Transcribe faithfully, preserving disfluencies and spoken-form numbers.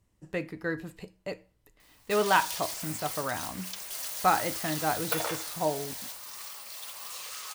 big group of people. There were laptops and stuff around, but it turns out it was just this whole